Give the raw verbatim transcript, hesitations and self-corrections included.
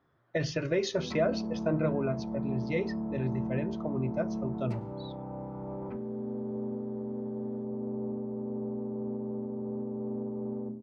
Els serveis socials estan regulats per les lleis de les diferents comunitats autònomes.